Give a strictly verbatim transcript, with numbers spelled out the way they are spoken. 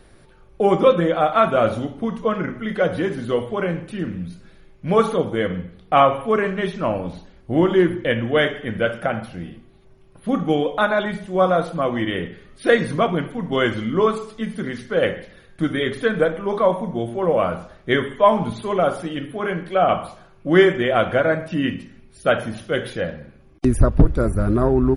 Although there are others who put on replica jerseys of foreign teams, most of them are foreign nationals who live and work in that country. Football analyst Wallace Mawire says Zimbabwean football has lost its respect to the extent that local football followers have found solace in foreign clubs where they are guaranteed satisfaction. The supporters are now looking